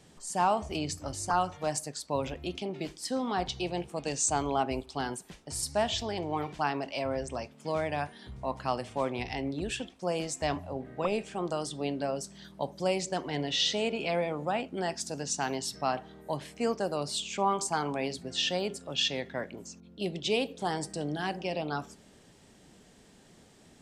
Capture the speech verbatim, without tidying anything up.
Southeast or southwest exposure, it can be too much even for these sun-loving plants, especially in warm climate areas like Florida or California, and you should place them away from those windows or place them in a shady area right next to the sunny spot, or filter those strong sun rays with shades or sheer curtains. If jade plants do not get enough